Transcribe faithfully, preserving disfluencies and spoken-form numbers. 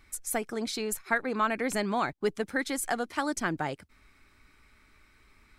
cycling shoes, heart rate monitors, and more with the purchase of a Peloton bike.